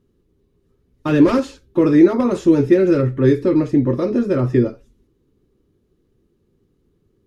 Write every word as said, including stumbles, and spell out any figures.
Además, coordinaba las subvenciones de los proyectos más importantes de la ciudad.